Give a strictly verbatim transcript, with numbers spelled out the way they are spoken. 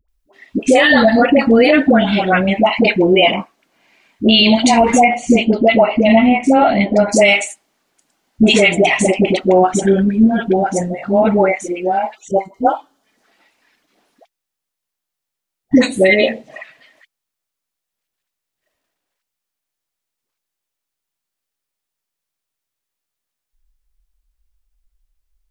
hicieron lo mejor que pudieron con las herramientas que pudieron. Y muchas veces si tú te cuestionas eso, entonces dices, ya sé que yo puedo hacer lo mismo, lo puedo hacer mejor, voy a hacer igual, ¿cierto? ¿En serio?